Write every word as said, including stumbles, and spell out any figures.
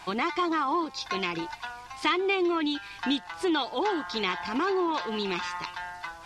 お腹が大きくなり、さんねんごにみっつの大きな卵を産みました。